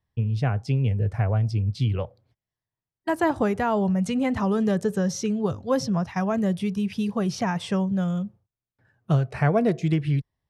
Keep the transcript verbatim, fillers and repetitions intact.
一下今年的台湾经济咯。那再回到我们今天讨论的这则新闻，为什么台湾的 G D P 会下修呢？呃，台湾的 G D P